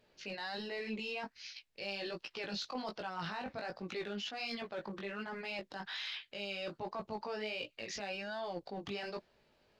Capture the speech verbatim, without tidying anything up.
final del día eh, lo que quiero es como trabajar para cumplir un sueño, para cumplir una meta. Eh, poco a poco de, se ha ido cumpliendo